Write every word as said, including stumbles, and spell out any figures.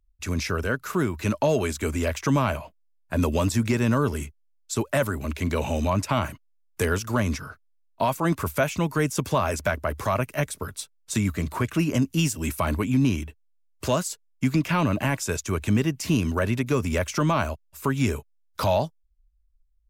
to ensure their crew can always go the extra mile, and the ones who get in early so everyone can go home on time. There's Grainger, offering professional-grade supplies backed by product experts so you can quickly and easily find what you need. Plus, you can count on access to a committed team ready to go the extra mile for you. Call,